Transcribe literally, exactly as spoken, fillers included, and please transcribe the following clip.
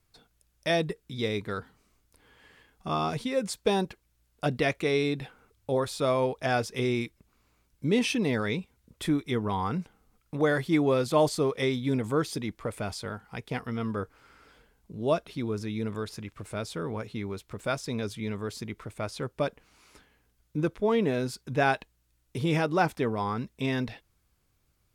Ed Yeager. Uh, he had spent a decade or so as a missionary to Iran, where he was also a university professor. I can't remember what he was a university professor, what he was professing as a university professor, but the point is that he had left Iran and